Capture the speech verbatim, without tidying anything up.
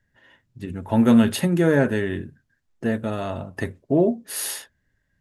이제 좀 건강을 챙겨야 될 때가 됐고,